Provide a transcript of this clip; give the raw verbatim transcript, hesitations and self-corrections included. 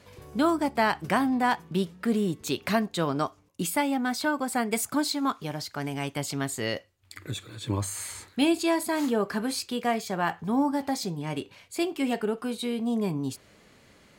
脳型ガンダビッグリーチ館長の伊佐山翔吾さんです。今週もよろしくお願いいたします。よろしくお願いします。明治屋産業株式会社は直方市にあり、せんきゅうひゃくろくじゅうにねんに